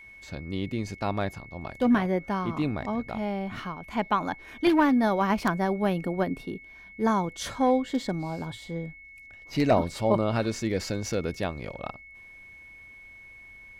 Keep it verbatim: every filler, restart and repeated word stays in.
成你一定是大卖场都买得到，都买得到，一定买得到。OK， 好，太棒了。另外呢，我还想再问一个问题，老抽是什么？老师？其实老抽呢，它就是一个深色的酱油啦。